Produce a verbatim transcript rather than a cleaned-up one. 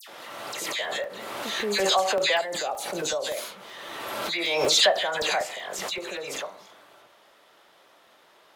expanded. There's also banner drops from the building, reading "Shut down the tartan, 绝不可以动."